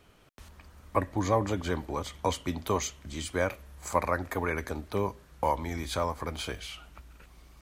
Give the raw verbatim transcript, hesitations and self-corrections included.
Per posar uns exemples, els pintors Gisbert, Ferran Cabrera Cantó o Emili Sala Francés.